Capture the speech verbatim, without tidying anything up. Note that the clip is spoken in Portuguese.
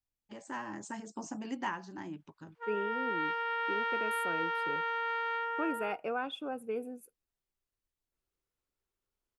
essa essa responsabilidade na época. Sim, que interessante. Pois é, eu acho às vezes